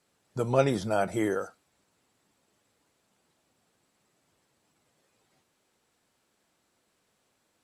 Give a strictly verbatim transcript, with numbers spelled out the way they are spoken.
The money's not here.